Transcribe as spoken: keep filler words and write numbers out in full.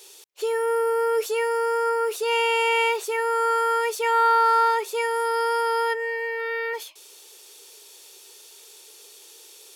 ヒューヒューヒェーヒューヒョーヒュー